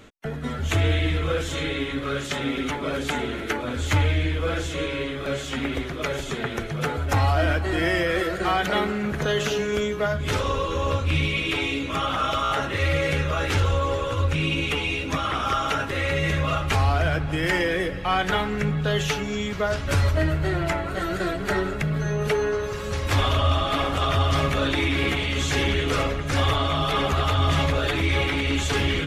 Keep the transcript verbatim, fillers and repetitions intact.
शिव शिव शिव शिव शिव शिव शिव शिव आते अनंत शिव योगी महादेव योगी महादेव आते अनंत शिव महाबली शिव महाबली शिव